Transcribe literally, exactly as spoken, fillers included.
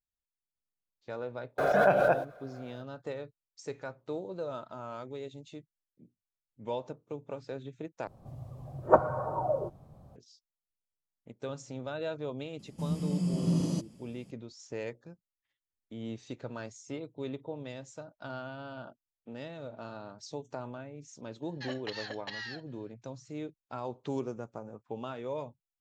que ela vai cozinhando, cozinhando até secar toda a água e a gente volta para o processo de fritar. Então, assim, variavelmente, quando o, o líquido seca e fica mais seco, ele começa a, né, a soltar mais, mais gordura, vai voar mais gordura. Então, se a altura da panela for maior,